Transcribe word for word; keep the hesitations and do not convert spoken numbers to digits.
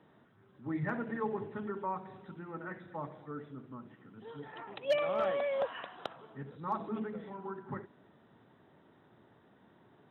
We have a deal with Tinderbox to do an Xbox version of Munchkin. It's, it's, it's not moving forward quickly.